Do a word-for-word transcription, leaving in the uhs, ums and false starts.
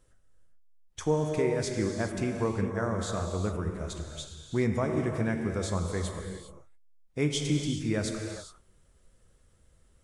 twelve K S Q F T Broken Arrow S O D delivery customers. We invite you to connect with us on Facebook. H T T P S